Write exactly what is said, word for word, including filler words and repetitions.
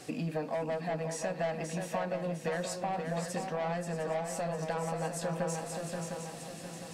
Even, although having said that, if you find a little bare spot once it dries and it all settles down on that surface,